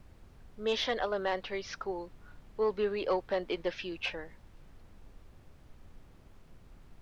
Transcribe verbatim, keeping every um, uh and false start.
Mission Elementary School will be reopened in the future.